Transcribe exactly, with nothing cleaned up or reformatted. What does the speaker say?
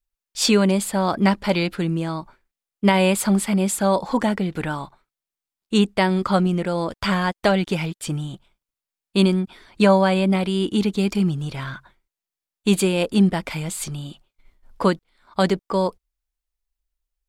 시온에서 나팔을 불며 나의 성산에서 호각을 불어 이 땅 거민으로 다 떨게 할지니 이는 여호와의 날이 이르게 됨이니라. 이제 임박하였으니 곧 어둡고